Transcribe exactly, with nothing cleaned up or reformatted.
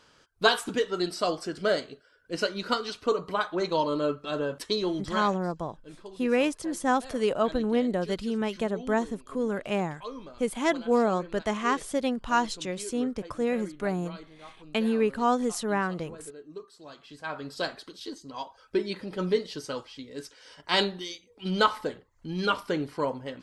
That's the bit that insulted me. It's like you can't just put a black wig on and a, and a teal dress. Intolerable. He raised himself to the open window that he might get a breath of cooler air. His head whirled, but the half-sitting posture seemed to clear his brain, and he recalled his surroundings. It looks like she's having sex, but she's not. But you can convince yourself she is. And nothing, nothing from him.